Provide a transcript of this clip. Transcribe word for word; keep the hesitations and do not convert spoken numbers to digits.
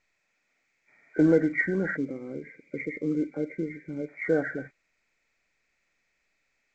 Im medizinischen Bereich ist es um die I T-Sicherheit sehr schlecht.